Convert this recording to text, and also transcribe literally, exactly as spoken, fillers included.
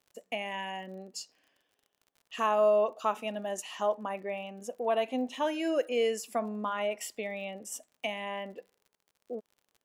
and how coffee enemas help migraines. What I can tell you is from my experience and